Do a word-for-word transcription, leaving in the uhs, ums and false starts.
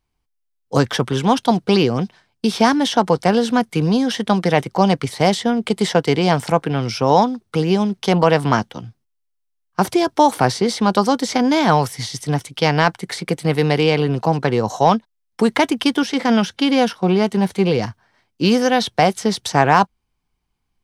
Ο εξοπλισμός των πλοίων είχε άμεσο αποτέλεσμα τη μείωση των πειρατικών επιθέσεων και τη σωτηρία ανθρώπινων ζώων, πλοίων και εμπορευμάτων. Αυτή η απόφαση σηματοδότησε νέα όθηση στην ναυτική ανάπτυξη και την ευημερία ελληνικών περιοχών, που οι κάτοικοί τους είχαν ως κύρια σχολεία την ναυτιλία: Ύδρας, Πέτσες, Ψαρά.